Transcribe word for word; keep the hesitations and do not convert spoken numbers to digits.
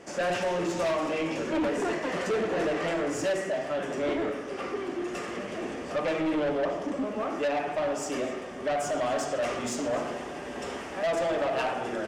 Especially strong nature, because typically they can't resist that kind of behavior. Okay, we need a little more. One more? Yeah, I can finally see it. We got some ice, but I can use some more. That was only about half a liter.